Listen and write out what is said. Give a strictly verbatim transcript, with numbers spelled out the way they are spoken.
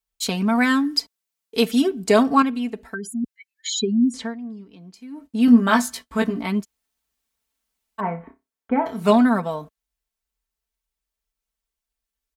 shame around. If you don't want to be the person that your shame is turning you into, you must put an end to it. Five, get vulnerable.